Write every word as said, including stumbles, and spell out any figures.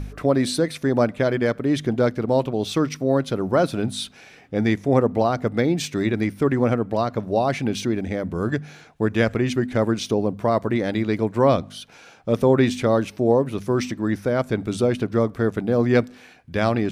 twenty-six Fremont County deputies conducted multiple search warrants at a residence in the four hundred block of Main Street and the thirty-one hundred block of Washington Street in Hamburg, where deputies recovered stolen property and illegal drugs. Authorities charged Forbes with first-degree theft and possession of drug paraphernalia. Downey is